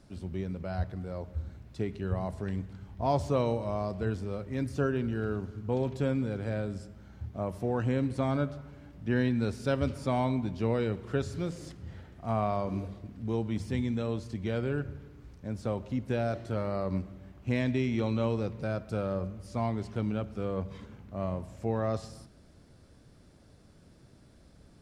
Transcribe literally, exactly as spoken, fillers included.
will be in the back, and they'll take your offering. Also, uh, there's an insert in your bulletin that has uh, four hymns on it. During the seventh song, The Joy of Christmas, um, we'll be singing those together. And so keep that um, handy. You'll know that that uh, song is coming up the, uh, for us